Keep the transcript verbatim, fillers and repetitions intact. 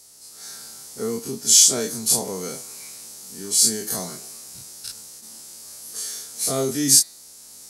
It will put the snake on top of it. You'll see it coming. So these